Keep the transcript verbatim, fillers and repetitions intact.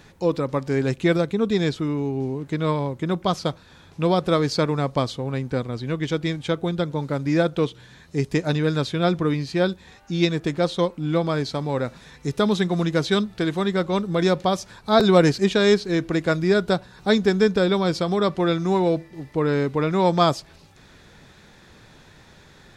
otra parte de la izquierda que no tiene su que no que no pasa no va a atravesar una PASO, una interna, sino que ya tienen, ya cuentan con candidatos este, a nivel nacional, provincial y en este caso Loma de Zamora. Estamos en comunicación telefónica con María Paz Álvarez. Ella es eh, precandidata a intendenta de Loma de Zamora por el nuevo por, eh, por el nuevo M A S.